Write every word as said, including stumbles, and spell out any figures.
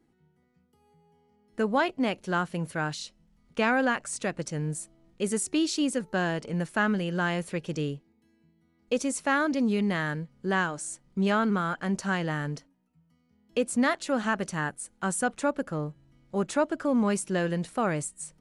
The white-necked laughing thrush, Garrulax strepitans, is a species of bird in the family Leiothricidae. It is found in Yunnan, Laos, Myanmar and Thailand. Its natural habitats are subtropical or tropical moist lowland forests,